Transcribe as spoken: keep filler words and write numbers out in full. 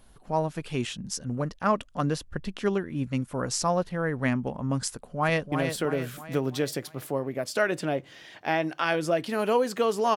qualifications and went out on this particular evening for a solitary ramble amongst the quiet, you know, quiet, sort quiet, of quiet, the logistics quiet, before we got started tonight. And I was like, you know, it always goes long.